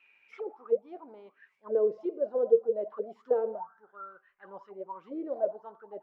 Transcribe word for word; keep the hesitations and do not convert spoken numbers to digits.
on pourrait dire, mais on a aussi besoin de connaître l'islam pour euh, annoncer l'évangile, on a besoin de connaître